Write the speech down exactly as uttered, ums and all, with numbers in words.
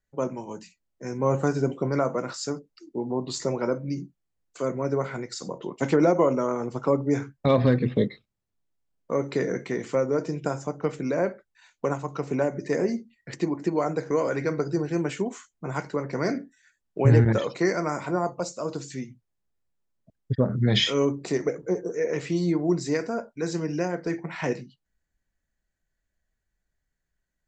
بقى المره دي. يعني المره اللي فاتت لما كنا بنلعب انا خسرت وبرضه اسلام غلبني، فالمره دي بقى هنكسب على طول. فاكر اللعبه ولا ولا فاكرك بيها؟ اه، فاكر فاكر. اوكي اوكي، فدلوقتي انت هتفكر في اللعب وانا هفكر في اللعب بتاعي. اكتبوا اكتبوا عندك الورقه اللي جنبك دي من غير ما اشوف، وانا هكتب انا كمان ونبدا. ماشي. اوكي، انا هنلعب بس اوت اوف ثلاثة. ماشي. اوكي، ب- ب- في رول زياده، لازم اللاعب ده يكون حالي.